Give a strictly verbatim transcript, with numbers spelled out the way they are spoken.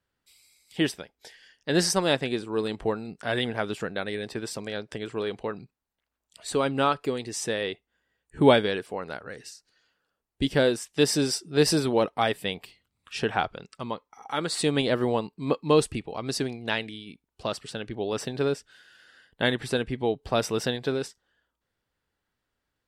here's the thing. And this is something I think is really important. I didn't even have this written down to get into. This is something I think is really important. So I'm not going to say who I voted for in that race, because this is this is what I think should happen. Among, I'm assuming everyone, m- most people, I'm assuming ninety plus percent of people listening to this, ninety percent of people plus listening to this,